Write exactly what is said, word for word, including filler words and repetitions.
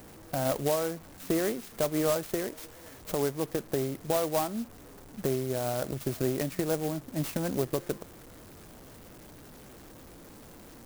uh, W O series, W O series. So we've looked at the W O one, the, uh, which is the entry-level in instrument. We've looked at